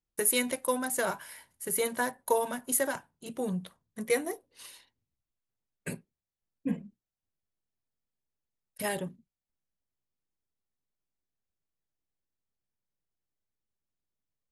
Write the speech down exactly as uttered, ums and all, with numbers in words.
Se siente, coma, se va. Se sienta, coma y se va. Y punto. ¿Me entiendes? Claro.